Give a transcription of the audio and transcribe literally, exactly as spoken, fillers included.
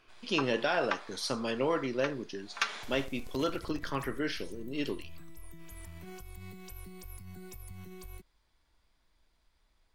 Speaking a dialect of some minority languages might be politically controversial in Italy.